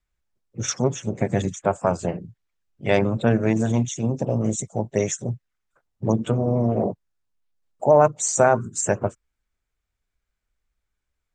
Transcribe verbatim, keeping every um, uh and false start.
os frutos do que é que a gente está fazendo. E aí muitas vezes a gente entra nesse contexto muito colapsado, de certa